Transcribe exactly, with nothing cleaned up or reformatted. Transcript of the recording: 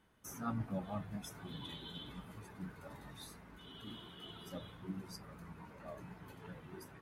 Some governments Limited increased the tariffs to subdue some of the rebellious actions.